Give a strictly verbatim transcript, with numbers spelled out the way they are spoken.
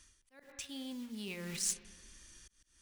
thirteen years.